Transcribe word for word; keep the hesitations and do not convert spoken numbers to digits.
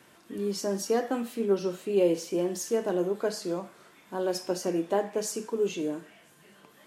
Llicenciat en Filosofia i Ciència de l'Educació en l'especialitat de Psicologia.